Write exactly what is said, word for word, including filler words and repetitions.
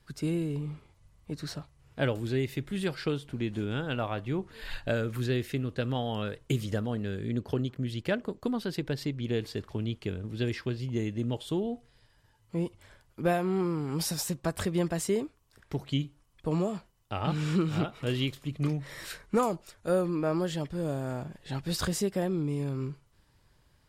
écouter et, et tout ça. Alors, vous avez fait plusieurs choses tous les deux hein, à la radio. Euh, vous avez fait notamment, euh, évidemment, une, une chronique musicale. Comment ça s'est passé, Bilal, cette chronique ? Vous avez choisi des, des morceaux ? Oui. Bah, ça ne s'est pas très bien passé. Pour qui ? Pour moi. Ah, ah vas-y, explique-nous. Non, euh, bah, moi, j'ai un peu, euh, j'ai un peu stressé quand même, mais... Euh...